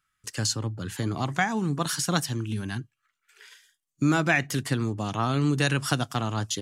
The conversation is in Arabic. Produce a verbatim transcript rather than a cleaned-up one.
كأس أوروبا ألفين وأربعة والمباراة خسرتها من اليونان. ما بعد تلك المباراة المدرب خذ قرارات